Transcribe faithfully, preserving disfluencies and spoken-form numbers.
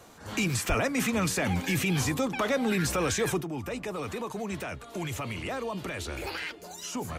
Instal·lem i financem i fins i tot paguem l'instal·lació fotovoltaica de la teva comunitat, unifamiliar o empresa. Suma't.